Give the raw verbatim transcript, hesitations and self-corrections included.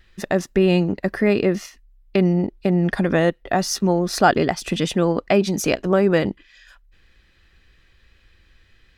of being a creative in in kind of a, a small, slightly less traditional agency at the moment.